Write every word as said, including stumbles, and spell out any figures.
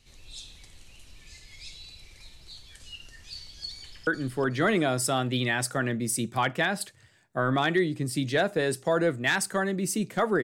For joining us on the NASCAR and N B C podcast. A reminder, you can see Jeff as part of NASCAR and N B C coverage